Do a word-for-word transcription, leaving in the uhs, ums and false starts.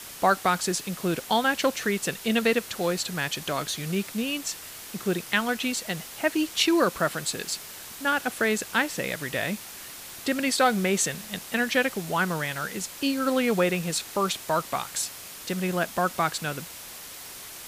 Bark boxes include all-natural treats and innovative toys to match a dog's unique needs, including allergies and heavy chewer preferences. Not a phrase I say every day. Dimity's dog Mason, an energetic Weimaraner, is eagerly awaiting his first Bark box. Dimity let BarkBox know the